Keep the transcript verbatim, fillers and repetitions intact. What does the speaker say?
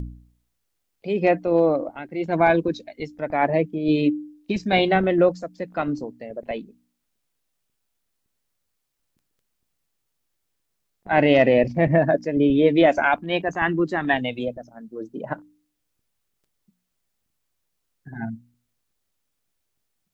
ठीक है, तो आखिरी सवाल कुछ इस प्रकार है कि किस महीना में लोग सबसे कम सोते हैं, बताइए। अरे अरे अरे चलिए, ये भी आसान, आपने एक आसान पूछा, मैंने भी एक आसान पूछ दिया। हाँ।